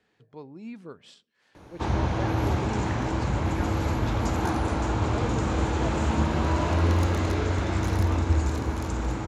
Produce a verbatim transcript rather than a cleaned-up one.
believers, which